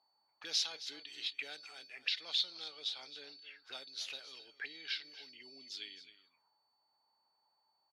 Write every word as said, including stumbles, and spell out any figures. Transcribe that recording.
Deshalb würde ich gern ein entschlosseneres Handeln seitens der Europäischen Union sehen.